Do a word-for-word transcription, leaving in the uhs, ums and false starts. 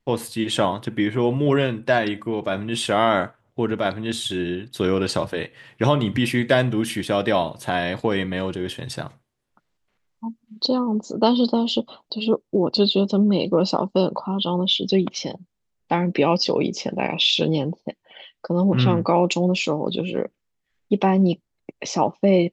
P O S 机上，就比如说默认带一个百分之十二或者百分之十左右的小费，然后你必须单独取消掉才会没有这个选项。这样子，但是但是就是我就觉得美国小费很夸张的是，就以前，当然比较久以前，大概十年前，可能我上嗯高中的时候，就是一般你小费